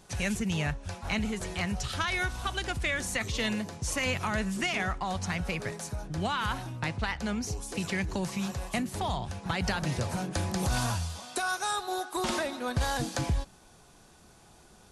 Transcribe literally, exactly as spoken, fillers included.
Tanzania, and his entire public affairs section say are their all-time favorites. Wah by Platinums, featuring Kofi, and Fall by Davido.